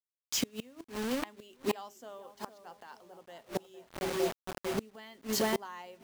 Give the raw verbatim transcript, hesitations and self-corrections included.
to you. Mm-hmm. And we, we also talked about that a little bit. We we went to live